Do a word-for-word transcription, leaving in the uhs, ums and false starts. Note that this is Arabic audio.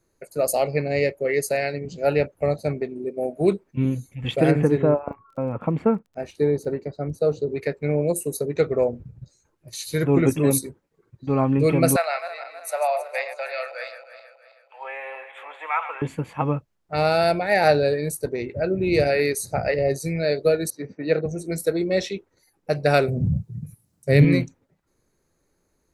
عرفت الاسعار هنا هي كويسه يعني، مش غاليه مقارنه باللي موجود. امم هتشتري فهنزل. سبيكة آه، خمسة؟ هشتري سبيكه خمسة وسبيكه اتنين ونص وسبيكه جرام، هشتري دول بكل بكام؟ فلوسي. دول عاملين دول كام دول؟ مثلا عاملين سبعة وأربعين تمانية وأربعين. والفلوس دي معاك ولا لسه اسحبها؟ آه معايا على الانستا باي، قالوا لي هيسح... عايزين ياخدوا ياخدوا فلوس الانستا باي، ماشي هديها لهم. فاهمني؟ امم